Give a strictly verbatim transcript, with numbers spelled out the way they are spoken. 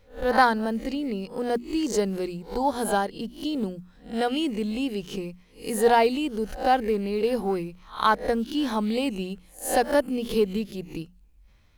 ਪ੍ਰਧਾਨ ਮੰਤਰੀ ਨੇ ਉਨੱਤੀ ਜਨਵਰੀ ਦੋ ਹਜ਼ਾਰ ਇੱਕੀ ਨੂੰ ਨਵੀਂ ਦਿੱਲੀ ਵਿਖੇ ਇਜ਼ਰਾਈਲੀ ਦੂਤਘਰ ਦੇ ਨੇੜੇ ਹੋਏ ਆਤੰਕੀ ਹਮਲੇ ਦੀ ਸਖ਼ਤ ਨਿਖੇਧੀ ਕੀਤੀ।